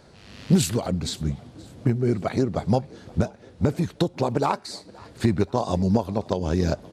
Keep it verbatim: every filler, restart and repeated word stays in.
نزلوا على النسبية، مين ما يربح يربح، ما ما فيك تطلع، بالعكس في بطاقة ممغنطة وهي